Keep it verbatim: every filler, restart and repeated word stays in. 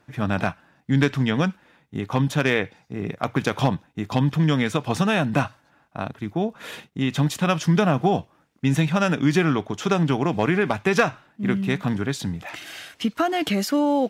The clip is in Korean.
변하다. 윤 대통령은 이 검찰의 이 앞글자 검, 이 검통령에서 벗어나야 한다. 아, 그리고 이 정치 탄압 중단하고 민생 현안 의제를 놓고 초당적으로 머리를 맞대자 이렇게 음. 강조를 했습니다. 비판을 계속